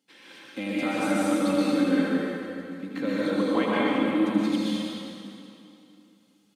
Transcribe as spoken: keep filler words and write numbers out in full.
Anti-Semitism, because what white people do